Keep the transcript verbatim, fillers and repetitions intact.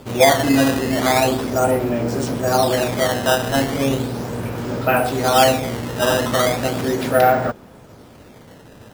The estimates in the high regarding the existing valve at that country, the Class C high, uh, country track.